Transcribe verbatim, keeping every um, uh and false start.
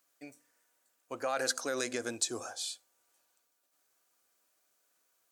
what God has clearly given to us.